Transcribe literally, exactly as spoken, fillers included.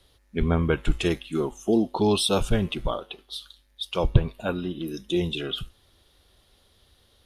Remember to take your full course of antibiotics. Stopping early is dangerous.